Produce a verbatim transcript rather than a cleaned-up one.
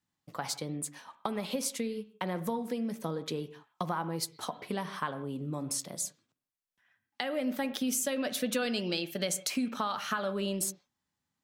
questions on the history and evolving mythology of our most popular Halloween monsters. Owen, thank you so much for joining me for this two-part Halloween